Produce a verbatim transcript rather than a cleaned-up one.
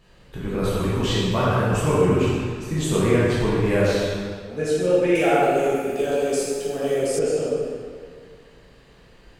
Το πιο καταστροφικό συμβάν θα είναι ο στρόβιλος στην ιστορία της πολιτείας. This will be, I believe, the deadliest tornado system